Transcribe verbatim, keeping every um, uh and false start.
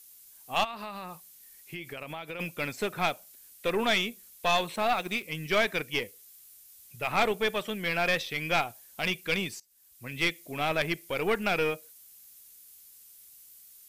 आहा, ही गरमागरम कणसं खात तरुणाई पावसाळा अगदी एन्जॉय करतेय. दहा रुपये पासून मिळणाऱ्या शेंगा आणि कणीस म्हणजे कुणालाही परवडणारं